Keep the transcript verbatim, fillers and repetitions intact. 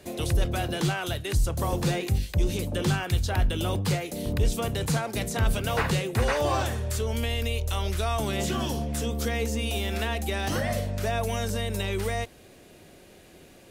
Don't step out the line like this a probate. You hit the line and try to locate. This for the time, got time for no day. One, too many, I'm going. Two, too crazy and I got bad ones and they wreck.